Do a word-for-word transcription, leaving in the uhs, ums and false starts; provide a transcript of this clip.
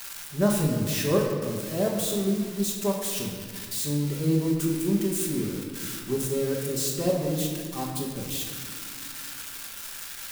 Nothing short of absolute destruction seemed able to interfere with their established occupation.